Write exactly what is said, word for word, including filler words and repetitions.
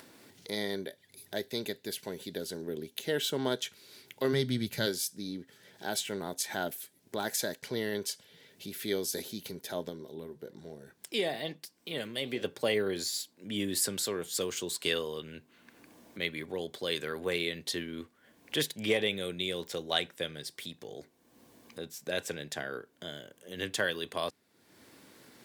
And I think at this point he doesn't really care so much, or maybe because the astronauts have Black Sat clearance, he feels that he can tell them a little bit more. Yeah, and, you know, maybe the players use some sort of social skill and maybe role play their way into just getting O'Neill to like them as people. That's that's an entire uh, an entirely possible.